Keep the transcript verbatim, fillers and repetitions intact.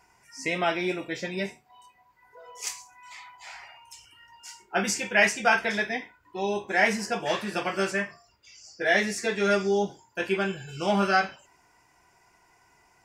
Same आ गई ये location ये। अब इसके प्राइस की बात कर लेते हैं। तो प्राइस इसका बहुत ही ज़बरदस्त है। प्राइस इसका जो है वो तकरीबन नौ हज़ार